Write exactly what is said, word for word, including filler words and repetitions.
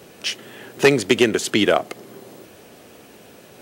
things begin to speed up.